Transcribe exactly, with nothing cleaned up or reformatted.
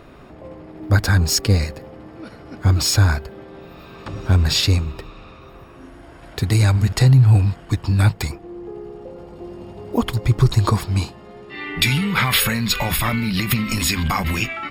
But I'm scared. I'm sad. I'm ashamed. Today I'm returning home with nothing. What will people think of me? Do you have friends or family living in Zimbabwe?